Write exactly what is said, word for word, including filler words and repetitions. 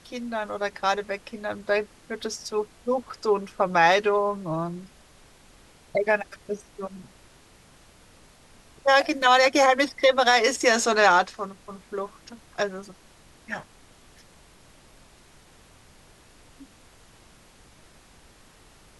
Kindern oder gerade bei Kindern, da führt es zu Flucht und Vermeidung und Eigenaggression. Ja, genau, der Geheimniskrämerei ist ja so eine Art von, von Flucht. Also so, ja.